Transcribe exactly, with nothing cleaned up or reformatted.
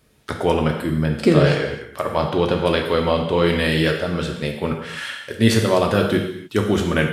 kolmekymmentä Kyllä. tai varmaan tuotevalikoima on toinen ja tämmöiset, niin kun, että niissä tavallaan täytyy joku semmoinen